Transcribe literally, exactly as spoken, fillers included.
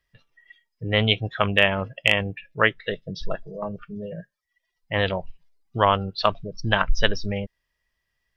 And then you can come down and right click and select run from there. And it'll run something that's not set as main.